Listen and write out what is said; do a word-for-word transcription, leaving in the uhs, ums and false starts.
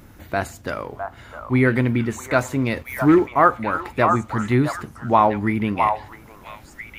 Manifesto. We are going to be discussing it through artwork that we produced while reading it.